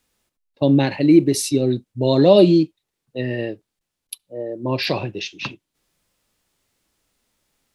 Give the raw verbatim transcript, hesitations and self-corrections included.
تا مرحله بسیار بالایی ما شاهدش میشیم.